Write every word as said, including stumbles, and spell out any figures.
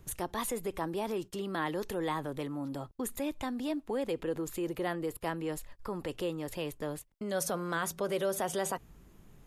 capaces de cambiar el clima al otro lado del mundo. Usted también puede producir grandes cambios con pequeños gestos. No son más poderosas las